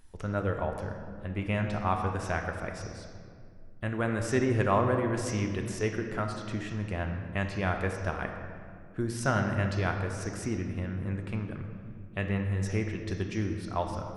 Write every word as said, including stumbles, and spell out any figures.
another altar, and began to offer the sacrifices. And when the city had already received its sacred constitution again, Antiochus died, whose son Antiochus succeeded him in the kingdom, and in his hatred to the Jews also.